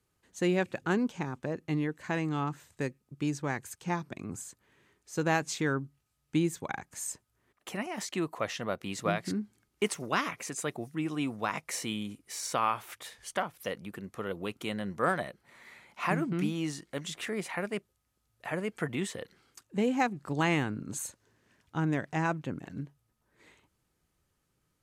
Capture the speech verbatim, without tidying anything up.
So you have to uncap it, and you're cutting off the beeswax cappings. So that's your beeswax. Can I ask you a question about beeswax? Mm-hmm. It's wax. It's like really waxy, soft stuff that you can put a wick in and burn it. How do mm-hmm. bees – I'm just curious, how do they how do they produce it? They have glands on their abdomen.